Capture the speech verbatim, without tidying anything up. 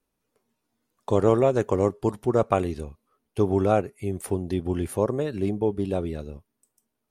Corola de color púrpura pálido, tubular-infundibuliforme, limbo bilabiado.